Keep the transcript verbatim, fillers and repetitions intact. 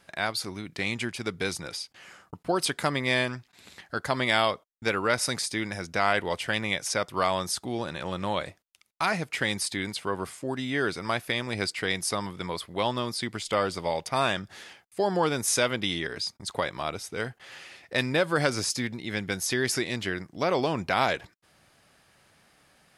Absolute danger to the business. Reports are coming in, are coming out that a wrestling student has died while training at Seth Rollins School in Illinois. I have trained students for over forty years, and my family has trained some of the most well-known superstars of all time for more than seventy years. It's quite modest there. And never has a student even been seriously injured, let alone died.